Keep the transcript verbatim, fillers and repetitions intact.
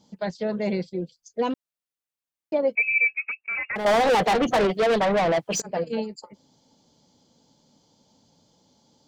Pasión de Jesús. La de la tarde para el día de la hora, la